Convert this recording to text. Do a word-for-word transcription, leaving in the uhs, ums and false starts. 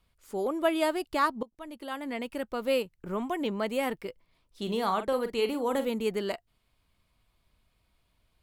Phone வழியாவே cab book பண்ணிக்கலாம்னு நினைக்கிறப்பவே ரொம்ப நிம்மதியா இருக்கு. இனி ஆட்டோவ தேடி ஓட வேண்டியது இல்ல.